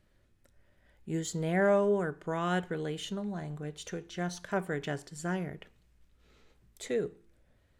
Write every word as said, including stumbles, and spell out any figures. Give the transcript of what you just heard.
Use narrow or broad relational language to adjust coverage as desired. Two,